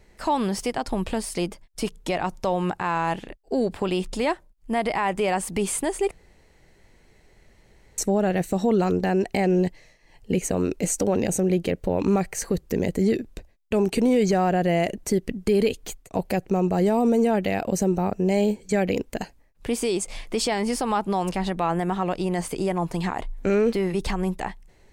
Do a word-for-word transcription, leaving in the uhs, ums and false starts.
konstigt att hon plötsligt tycker att de är opålitliga när det är deras business. Svårare förhållanden än liksom Estonia som ligger på max sjuttio meter djup. De kunde ju göra det typ direkt och att man bara ja men gör det och sen bara nej gör det inte. Precis, det känns ju som att någon kanske bara nej men hallå Ines det är någonting här. Mm. Du vi kan inte.